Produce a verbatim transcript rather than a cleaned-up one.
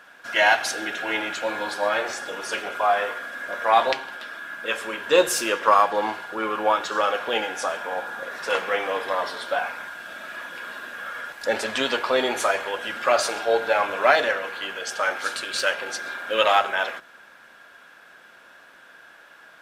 gaps in between each one of those lines that would signify a problem. If we did see a problem, we would want to run a cleaning cycle to bring those nozzles back. And to do the cleaning cycle, if you press and hold down the right arrow key this time for two seconds, it would automatically